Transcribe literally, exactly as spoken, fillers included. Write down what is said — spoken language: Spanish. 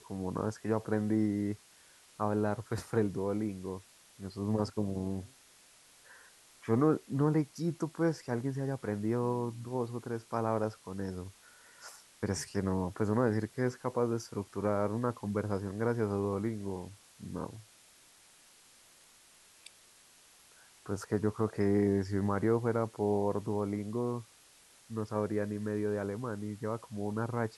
como una vez que yo aprendí a hablar pues por el Duolingo. Eso es más como, yo no, no le quito pues que alguien se haya aprendido dos o tres palabras con eso. Pero es que no, pues uno decir que es capaz de estructurar una conversación gracias a Duolingo, no. Pues que yo creo que si Mario fuera por Duolingo, no sabría ni medio de alemán y lleva como una racha